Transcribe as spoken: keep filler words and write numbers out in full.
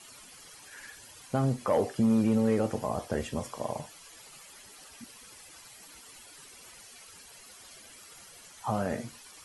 なんかお気に入りの映画とかあったりしますか？はい。